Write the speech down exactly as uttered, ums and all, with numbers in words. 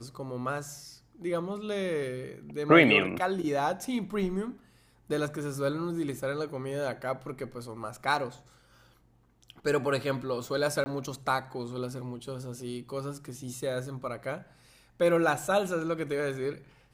como más, digámosle, de premium. Mayor calidad, sí, premium, de las que se suelen utilizar en la comida de acá porque pues son más caros. Pero, por ejemplo, suele hacer muchos tacos, suele hacer muchas así cosas que sí se hacen para acá. Pero la salsa es lo que te iba a decir.